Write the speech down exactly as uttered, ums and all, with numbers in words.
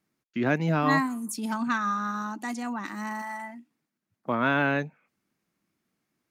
雨涵你好。嗨，启宏好，大家晚安。晚安。